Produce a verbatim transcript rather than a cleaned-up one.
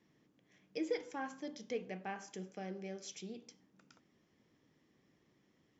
is it faster to take the bus to Fernvale Street